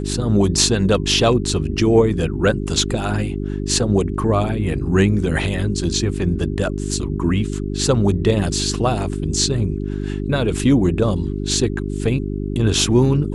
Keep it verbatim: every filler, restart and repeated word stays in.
Some would send up shouts of joy that rent the sky. Some would cry and wring their hands as if in the depths of grief. Some would dance, laugh, and sing. Not a few were dumb, sick, faint, in a swoon,